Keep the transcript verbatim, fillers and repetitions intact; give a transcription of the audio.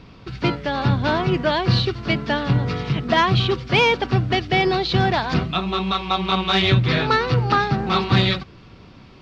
Chupeta, ai, dá chupeta, dá chupeta pro bebê não chorar. Mamãe, mamãe, eu quero. Mamãe, eu